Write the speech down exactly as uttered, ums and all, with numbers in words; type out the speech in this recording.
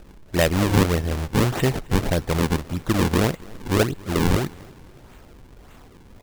La Biblia desde entonces pasa a tener el título de El León.